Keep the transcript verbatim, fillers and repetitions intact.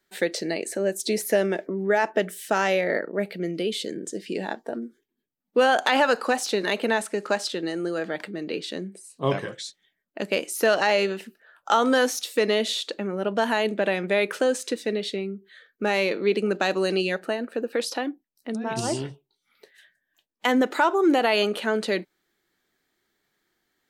for tonight. So let's do some rapid fire recommendations if you have them. Well, I have a question. I can ask a question in lieu of recommendations. Okay. That works. Okay, so I've almost finished. I'm a little behind, but I'm very close to finishing my Reading the Bible in a Year plan for the first time in nice. my life. And the problem that I encountered